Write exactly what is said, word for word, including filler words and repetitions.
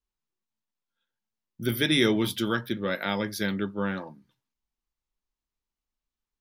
The video was directed by Alexander Brown.